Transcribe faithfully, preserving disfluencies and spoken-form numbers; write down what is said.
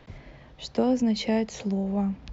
что означает слово